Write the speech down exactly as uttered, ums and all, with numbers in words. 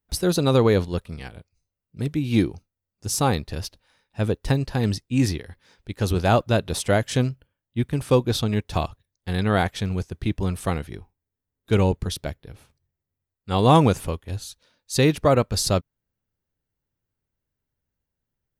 there's another way of looking at it. Maybe you, the scientist, have it ten times easier because without that distraction, you can focus on your talk and interaction with the people in front of you. Good old perspective. Now, along with focus, Sage brought up a subject